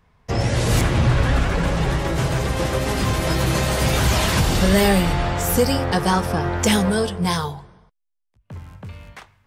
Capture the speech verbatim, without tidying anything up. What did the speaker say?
Valerian, City of Alpha. Download now.